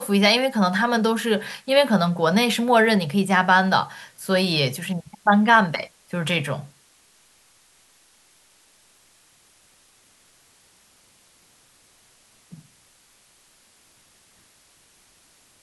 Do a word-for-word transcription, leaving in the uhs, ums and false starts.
服一下，因为可能他们都是因为可能国内是默认你可以加班的，所以就是你加班干呗，就是这种。